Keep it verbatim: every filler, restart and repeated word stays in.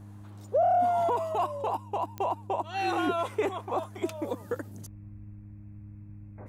Oh! It fucking worked.